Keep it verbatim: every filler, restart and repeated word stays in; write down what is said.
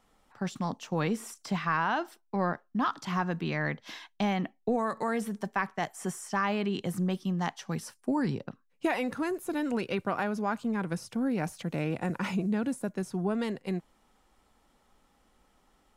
personal choice to have or not to have a beard? And or or is it the fact that society is making that choice for you? Yeah, and coincidentally, April, I was walking out of a store yesterday and I noticed that this woman in